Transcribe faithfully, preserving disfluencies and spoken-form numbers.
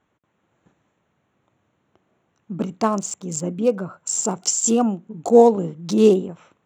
британские забегах совсем голых геев